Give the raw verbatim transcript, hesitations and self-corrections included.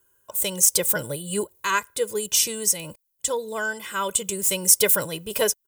things differently. You actively choosing to learn how to do things differently, because